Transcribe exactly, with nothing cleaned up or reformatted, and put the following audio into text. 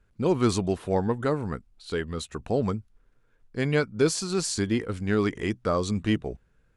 No visible form of government, save Mister Pullman. And yet this is a city of nearly eight thousand people.